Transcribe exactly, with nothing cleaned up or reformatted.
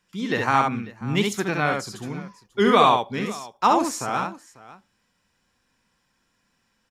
Spiele haben nichts miteinander zu tun, überhaupt nichts, außer